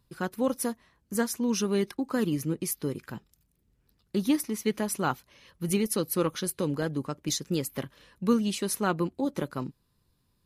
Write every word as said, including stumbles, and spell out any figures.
стихотворца заслуживает укоризну историка. Если Святослав в девятьсот сорок шестом году, как пишет Нестор, был еще слабым отроком,